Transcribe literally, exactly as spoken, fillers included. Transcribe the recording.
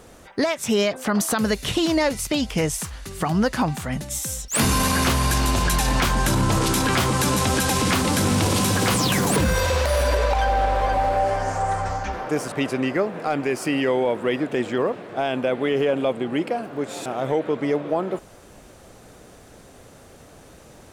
Let's hear from some of the keynote speakers from the conference. This is Peter Nigel. I'm the C E O of Radio Days Europe, and uh, we're here in lovely Riga, which I hope will be a wonderful